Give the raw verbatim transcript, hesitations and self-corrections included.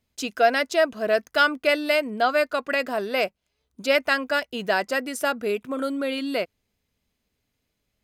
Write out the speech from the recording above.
चिकनाचें भरतकाम केल्ले नवे कपडे घाल्ले, जे तांकां ईदाच्या दिसा भेट म्हणून मेळिल्ले.